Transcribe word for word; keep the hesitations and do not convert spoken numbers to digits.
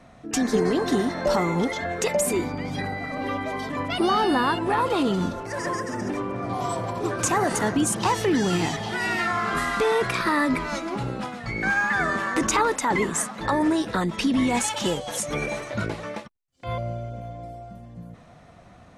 Tinky Winky, Po, Dipsy. Laa-Laa running. Teletubbies everywhere. Big hug. The Teletubbies, only on P B S Kids.